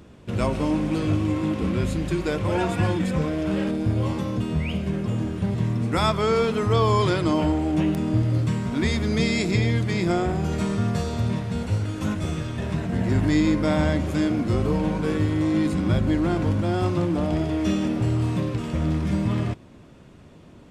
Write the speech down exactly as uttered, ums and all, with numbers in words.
Doggone blue to listen to that old smokestack. Drivers are rolling on, leaving me here behind. Give me back them good old days and let me ramble down the line.